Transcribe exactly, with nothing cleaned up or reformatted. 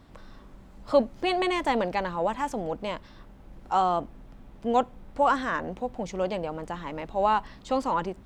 คือพี่ไม่แน่ใจเหมือนกันนะคะว่าถ้าสมมุติเนี่ยงดพวกอาหารพวกผงชูรสอย่างเดียวมันจะหายไหมเพราะว่าช่วงสองอาทิตย์